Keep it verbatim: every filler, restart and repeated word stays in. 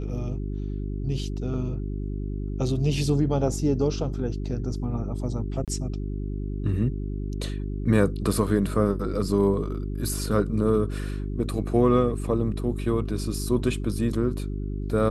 äh, nicht, äh, also nicht so, wie man das hier in Deutschland vielleicht kennt, dass man halt einfach seinen Platz hat. Mhm. Ja, das auf jeden Fall. Also ist halt eine Metropole, vor allem Tokio, das ist so dicht besiedelt, da